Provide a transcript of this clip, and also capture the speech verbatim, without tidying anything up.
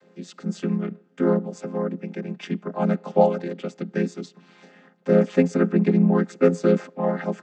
these consumer durables have already been getting cheaper on a quality-adjusted basis. The things that have been getting more expensive are health